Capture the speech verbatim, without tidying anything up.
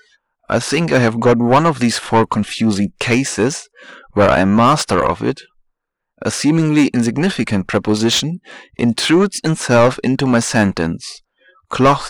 I think I have got one of these four confusing cases where I am master of it. A seemingly insignificant preposition intrudes itself into my sentence. Cloth